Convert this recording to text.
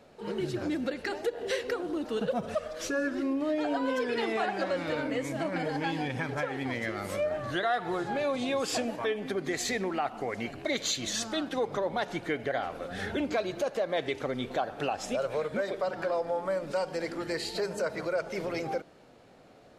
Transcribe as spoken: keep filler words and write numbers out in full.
Ini cuma yang berkata kamu betul. Sermões. Dragul meu, eu sunt pentru desenul laconic, precis, pentru o cromatică gravă. În calitatea mea de cronicar plastic. Dar vorbeai parcă la un moment dat de recrudescența figurativului inter...